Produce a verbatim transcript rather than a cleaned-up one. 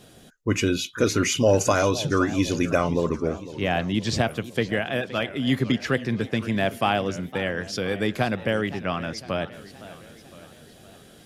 which is because they're small files, very easily downloadable. Yeah, and you just have to figure out, like, you could be tricked into thinking that file isn't there. So they kind of buried it on us, but